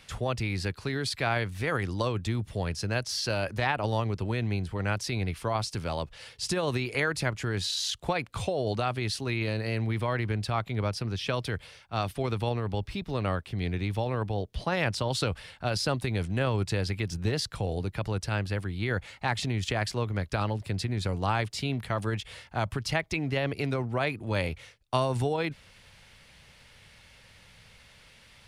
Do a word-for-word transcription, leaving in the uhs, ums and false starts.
twenties, a clear sky, very low dew points, and that's uh, that along with the wind means we're not seeing any frost develop. Still, the air temperature is quite cold, obviously, and, and we've already been talking about some of the shelter uh, for the vulnerable people in our community. Vulnerable plants also uh, something of note as it gets this cold a couple of times every year. Action News Jack's Logan McDonald continues our live team coverage, uh, protecting them in the right way. Avoid